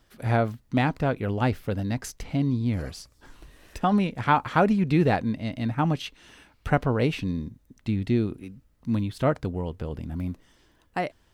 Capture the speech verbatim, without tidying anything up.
have mapped out your life for the next ten years. Tell me, how, how do you do that, and, and how much preparation do you do when you start the world building? I mean, I